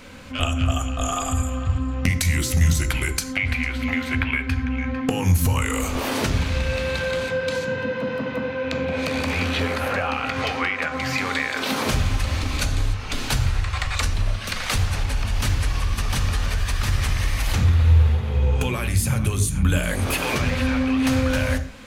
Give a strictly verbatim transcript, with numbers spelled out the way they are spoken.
Ha ha ha. B T S Music Lit. B T S Music Lit. On fire. D J Fran, Oveira Misiones. Polarizados Black. Polarizados Black.